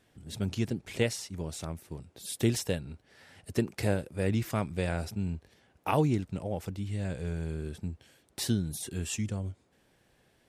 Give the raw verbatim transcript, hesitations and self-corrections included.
hvis man giver den plads i vores samfund, stilstanden, at den kan være ligefrem være sådan afhjælpende over for de her øh, sådan tidens øh, sygdomme.